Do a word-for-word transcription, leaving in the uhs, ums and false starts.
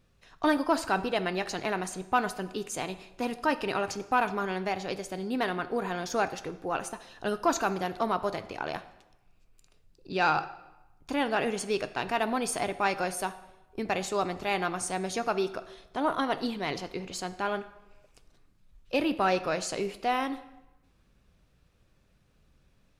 Olenko koskaan pidemmän jakson elämässäni panostanut itseäni, tehnyt kaikkeni ollakseni paras mahdollinen versio itsestäni nimenomaan urheilun suorituskyvyn puolesta? Olenko koskaan mitannut omaa potentiaalia? Ja treenataan yhdessä viikoittain, käydään monissa eri paikoissa ympäri Suomen treenaamassa ja myös joka viikko. Täällä on aivan ihmeelliset yhdessä. Täällä on eri paikoissa yhteen